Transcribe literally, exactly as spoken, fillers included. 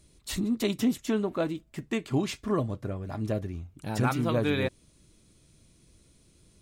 진짜 이천십칠 년도까지 그때 겨우 십 퍼센트 넘었더라고요. 남자들이. 아, 남성들의